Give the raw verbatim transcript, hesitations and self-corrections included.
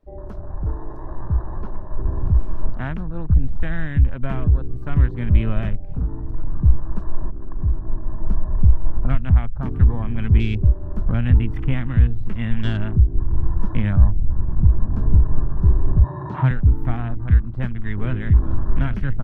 I'm a little concerned about what the summer is going to be like. I don't know how comfortable I'm going to be running these cameras in, uh, you know, one hundred five, one hundred ten degree weather. I'm not sure if